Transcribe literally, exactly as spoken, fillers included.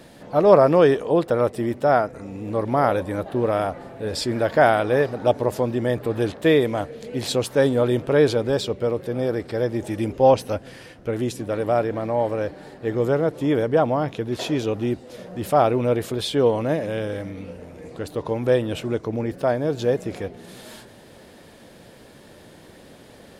Allora noi, oltre all'attività normale di natura eh, sindacale, l'approfondimento del tema, il sostegno alle imprese adesso per ottenere i crediti d'imposta previsti dalle varie manovre governative, abbiamo anche deciso di, di fare una riflessione, eh, questo convegno sulle comunità energetiche,